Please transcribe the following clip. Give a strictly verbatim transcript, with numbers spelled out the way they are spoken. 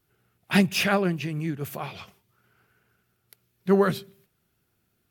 I'm challenging you to follow. There was